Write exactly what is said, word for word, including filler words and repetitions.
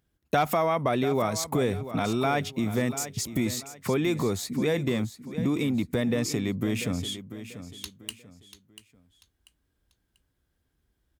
Tafawa Balewa Square na large event space for Lagos where dem do independence celebrations.